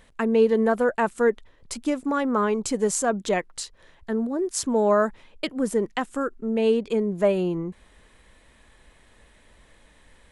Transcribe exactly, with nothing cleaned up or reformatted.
I made another effort to give my mind to the subject, and once more it was an effort made in vain.